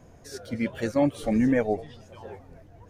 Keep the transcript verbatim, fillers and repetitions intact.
qui lui présente son numéro.